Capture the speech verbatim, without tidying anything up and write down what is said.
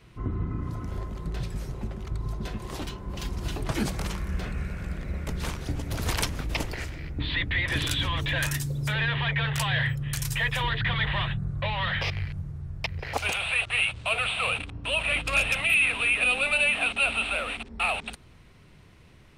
C P, this is Zulu ten. Identified gunfire. Can't tell where it's coming from. Over. This is C P. Understood. Locate threat immediately and eliminate as necessary. Out.